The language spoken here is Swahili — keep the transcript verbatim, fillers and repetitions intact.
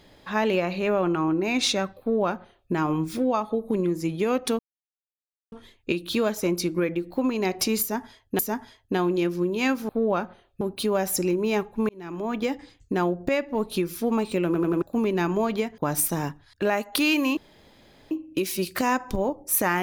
hali ya hewa unaonesha kuwa na mvua, huku nyuzi joto ikiwa sentigredi kumi na tisa na, na unyevunyevu kuwa ukiwa asilimia kumi na moja na upepo ukivuma kilomita kumi na moja kwa saa. Lakini ifikapo saa